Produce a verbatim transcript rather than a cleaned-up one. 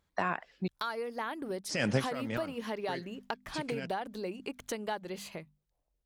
that. Ireland ਵਿੱਚ ਹਰੀ ਭਰੀ ਹਰਿਆਲੀ ਅੱਖਾਂ ਦੇ ਦਰਦ ਲਈ ਇੱਕ ਚੰਗਾ ਦ੍ਰਿਸ਼ ਹੈ।